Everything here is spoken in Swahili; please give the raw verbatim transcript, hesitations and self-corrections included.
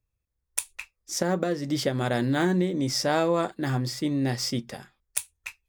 Saba zidisha mara nane ni sawa na hamsini na sita.